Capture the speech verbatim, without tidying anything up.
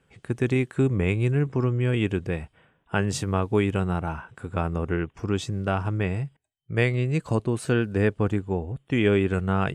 그들이 그 맹인을 부르며 이르되 안심하고 일어나라 그가 너를 부르신다 하매 맹인이 겉옷을 내버리고 뛰어 일어나